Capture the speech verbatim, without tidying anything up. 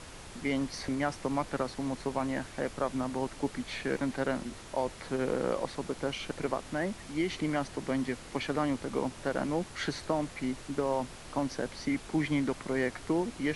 Więc miasto ma teraz umocowanie prawne, aby odkupić ten teren od osoby też prywatnej. Jeśli miasto będzie w posiadaniu tego terenu, przystąpi do koncepcji, później do projektu.